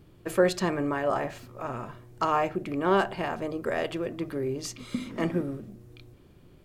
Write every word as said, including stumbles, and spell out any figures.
The first time in my life, uh, I, who do not have any graduate degrees and who